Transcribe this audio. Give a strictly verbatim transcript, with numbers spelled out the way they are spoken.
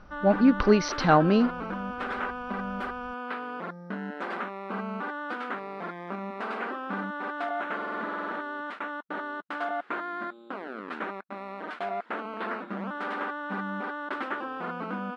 Won't you please tell me?